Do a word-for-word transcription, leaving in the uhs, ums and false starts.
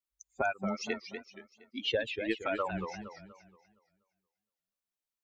فرموشه، ریشه‌اش روی فراموش.